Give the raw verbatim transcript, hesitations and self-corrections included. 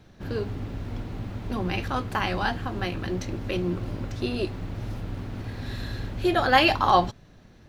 คือหนูไม่เข้าใจว่าทำไมมันถึงเป็นหนูที่ที่โดนไล่ออก